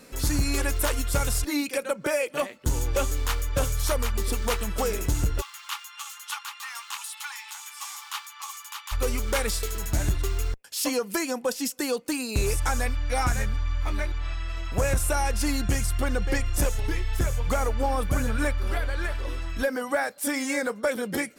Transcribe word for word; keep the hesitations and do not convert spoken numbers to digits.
See the type you try to sneak at the back, no? Uh, uh, show me what you're working with. Girl, you better shit. She a vegan, but she still thick. I'm that nigga, I'm that Westside G, big sprinter, big tipper. Grab the ones, bring the liquor. Let me ride T in the basement, big